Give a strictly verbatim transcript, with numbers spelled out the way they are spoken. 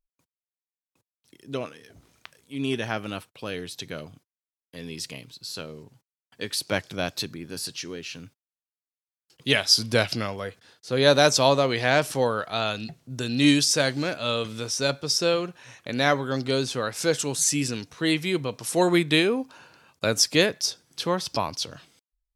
don't you need to have enough players to go in these games. So expect that to be the situation. Yes, definitely. So yeah, that's all that we have for uh, the news segment of this episode. And now we're going to go to our official season preview. But before we do, let's get to our sponsor.